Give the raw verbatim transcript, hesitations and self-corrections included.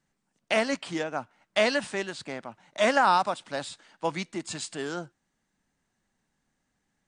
Alle kirker, alle fællesskaber, alle arbejdspladser, hvorvidt det er til stede.